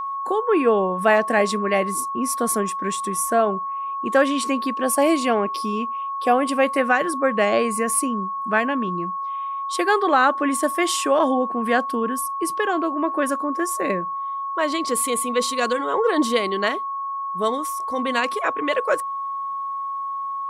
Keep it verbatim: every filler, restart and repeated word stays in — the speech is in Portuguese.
Como o Yo vai atrás de mulheres em situação de prostituição, então a gente tem que ir pra essa região aqui, que é onde vai ter vários bordéis e assim, vai na minha. Chegando lá, a polícia fechou a rua com viaturas, esperando alguma coisa acontecer. Mas, gente, assim, esse investigador não é um grande gênio, né? Vamos combinar que é a primeira coisa...